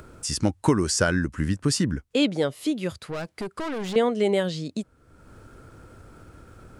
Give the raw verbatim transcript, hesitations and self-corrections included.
Investissement colossal le plus vite possible. Eh bien, figure-toi que quand le géant de l'énergie